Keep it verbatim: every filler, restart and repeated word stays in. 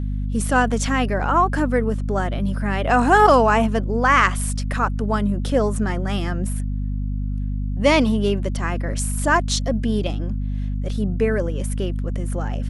He saw the tiger all covered with blood, and he cried, "Oh-ho! I have at last caught the one who kills my lambs." Then he gave the tiger such a beating that he barely escaped with his life.